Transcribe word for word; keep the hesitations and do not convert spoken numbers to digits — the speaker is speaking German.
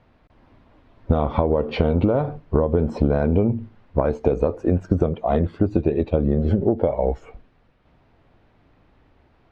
Nach Howard Chandler, Robin Landon weist der Satz insgesamt Einflüsse der italienischen Oper auf.